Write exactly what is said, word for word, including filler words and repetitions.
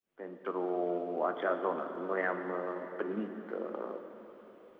pentru acea zonă. Noi am primit